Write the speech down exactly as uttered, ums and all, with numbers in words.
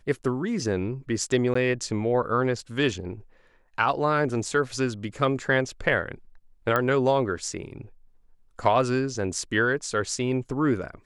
If the reason be stimulated to more earnest vision, outlines and surfaces become transparent and are no longer seen. Causes and spirits are seen through them.